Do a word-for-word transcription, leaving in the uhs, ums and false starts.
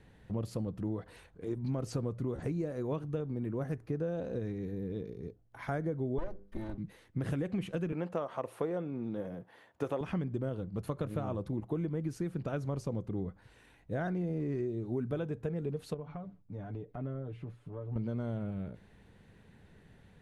مرسى مطروح. مرسى مطروح هي واخده من الواحد كده آه، حاجه جواك، آه، مخليك مش قادر ان انت حرفيا آه، تطلعها من دماغك، بتفكر فيها على مم. طول، كل ما يجي صيف انت عايز مرسى مطروح يعني. والبلد التانية اللي نفسي اروحها، يعني انا شوف رغم ان انا